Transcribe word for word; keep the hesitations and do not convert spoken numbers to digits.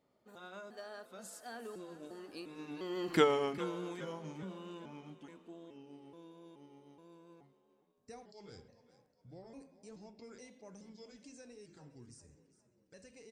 هذا فاسألوهم إن كانوا ينطقون বরং ইহঁতৰ এই প্ৰধানজনে কি জানি এই কাম কৰিছে এতেকে